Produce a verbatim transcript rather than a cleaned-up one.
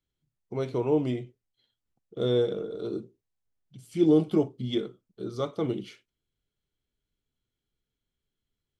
Como é que é o nome? É, filantropia, exatamente.